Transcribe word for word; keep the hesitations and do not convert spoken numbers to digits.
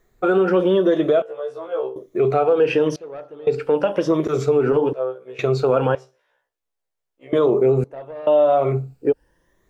Tava vendo um joguinho da Liberta, mas ó, meu, eu tava mexendo no celular também. Tipo, não tava prestando muita atenção no jogo, eu tava mexendo no celular mais. E, meu, eu tava... Eu